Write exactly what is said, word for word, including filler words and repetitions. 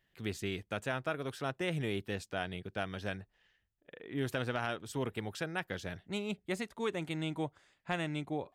rekvisiittaa. Että sehän on tarkoituksella tehnyt itsestään niin kuin tämmöisen, just tämmöisen vähän surkimuksen näköisen. Niin, ja sitten kuitenkin niin kuin hänen niin kuin